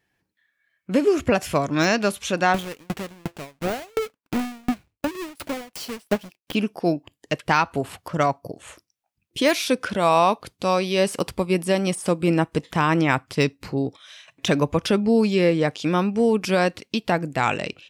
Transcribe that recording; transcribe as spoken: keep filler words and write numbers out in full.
Wybór platformy do sprzedaży internetowej może składać się z takich kilku etapów, kroków. Pierwszy krok to jest odpowiedzenie sobie na pytania typu czego potrzebuję, jaki mam budżet i tak dalej.